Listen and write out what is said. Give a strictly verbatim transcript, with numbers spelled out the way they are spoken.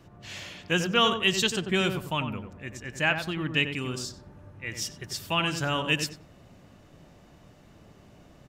There's a build. It's just a purely for fun build. It's it's absolutely ridiculous. It's it's fun as hell. It's